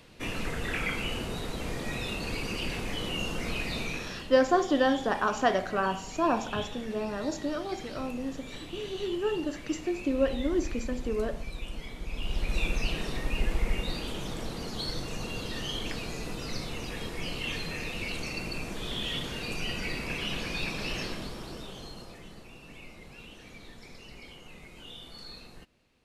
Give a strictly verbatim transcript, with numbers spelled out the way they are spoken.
There were some students like outside the class, so I was asking them like, what's going on, what's going on? Then I said, hey, hey, you know the Kristen Stewart, you know who's Kristen Stewart?